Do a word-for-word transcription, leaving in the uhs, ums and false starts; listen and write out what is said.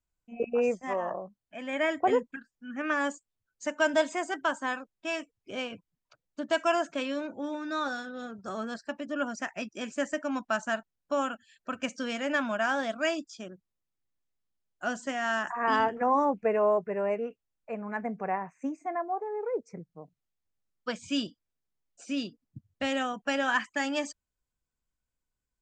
O sea, Tipo, él era el, ¿cuál es? el personaje más, o sea, cuando él se hace pasar que, eh, ¿tú te acuerdas que hay un uno o dos, o dos capítulos? O sea, él, él se hace como pasar por, porque estuviera enamorado de Rachel. O sea, Ah, y no, pero, pero él en una temporada sí se enamora de Rachel, po. pues sí, sí, pero, pero hasta en eso